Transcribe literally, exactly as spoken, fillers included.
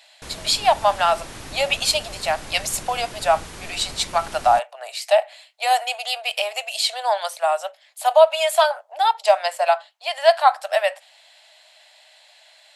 Şimdi bir şey yapmam lazım. Ya bir işe gideceğim, ya bir spor yapacağım. Yürüyüşe çıkmak da dahil buna işte. Ya ne bileyim bir evde bir işimin olması lazım. Sabah bir insan ne yapacağım mesela? yedide kalktım, evet.